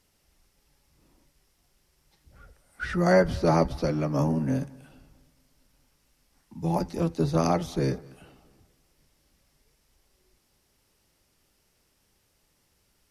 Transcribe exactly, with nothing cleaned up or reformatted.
शुएब साहब सल्लल्लाहु ने बहुत इख्तिसार से